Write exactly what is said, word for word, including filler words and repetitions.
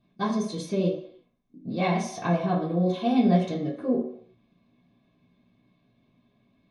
That is to say, yes, I have an old hen left in the coop.